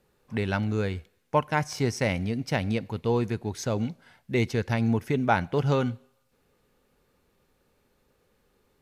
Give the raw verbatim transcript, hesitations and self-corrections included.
Để làm người, podcast chia sẻ những trải nghiệm của tôi về cuộc sống để trở thành một phiên bản tốt hơn.